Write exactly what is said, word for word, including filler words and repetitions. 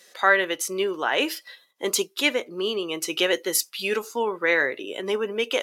part of its new life and to give it meaning and to give it this beautiful rarity. And they would make it